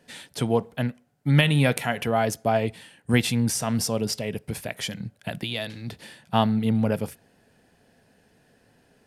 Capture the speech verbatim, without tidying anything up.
toward, and many are characterized by reaching some sort of state of perfection at the end, um, in whatever